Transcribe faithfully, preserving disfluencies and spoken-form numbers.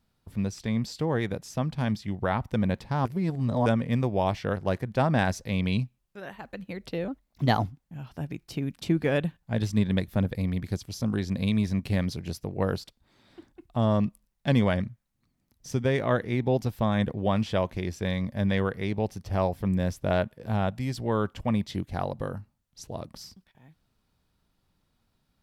from the same story that sometimes you wrap them in a towel, we know them in the washer like a dumbass, Amy. Did that happen here too? No. Oh, that'd be too too good. I just need to make fun of Amy because for some reason Amy's and Kim's are just the worst. um. Anyway, so they are able to find one shell casing, and they were able to tell from this that uh, these were twenty-two caliber slugs. Okay.